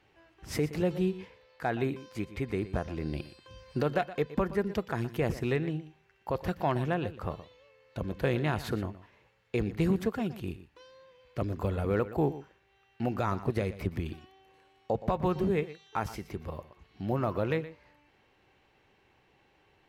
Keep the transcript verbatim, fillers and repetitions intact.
ସେଇଥିଲାଗି କାଲି ଚିଠି ଦେଇପାରିଲିନି। ଦଦା ଏପର୍ଯ୍ୟନ୍ତ କାହିଁକି ଆସିଲେନି? କଥା କ'ଣ ହେଲା ଲେଖ। ତମେ ତ ଏଇନେ ଆସୁନ, ଏମିତି ହେଉଛ କାହିଁକି? ତମେ ଗଲାବେଳକୁ ମୁଁ ଗାଁକୁ ଯାଇଥିବି, ଅପା ବୋଧହୁଏ ଆସିଥିବ। ମୁଁ ନ ଗଲେ